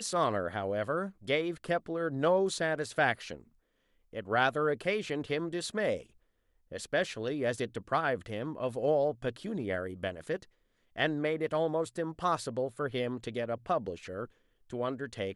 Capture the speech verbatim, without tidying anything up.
This honor, however, gave Kepler no satisfaction. It rather occasioned him dismay, especially as it deprived him of all pecuniary benefit and made it almost impossible for him to get a publisher to undertake